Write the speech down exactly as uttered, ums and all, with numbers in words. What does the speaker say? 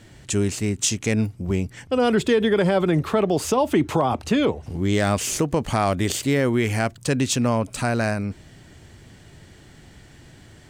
Juicy chicken wing. And I understand you're going to have an incredible selfie prop, too. We are super proud. This year we have traditional Thailand